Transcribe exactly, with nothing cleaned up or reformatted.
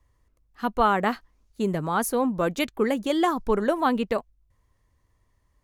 அப்பாடா, இந்த மாசம் பட்ஜெட்குள்ள எல்லா பொருளும் வாங்கிட்டோம்.